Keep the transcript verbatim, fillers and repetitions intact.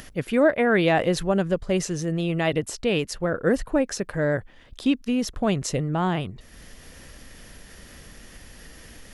If your area is one of the places in the United States where earthquakes occur, keep these points in mind.